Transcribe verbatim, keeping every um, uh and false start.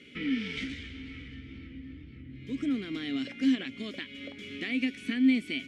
僕の名前は福原浩太、大学さんねん生。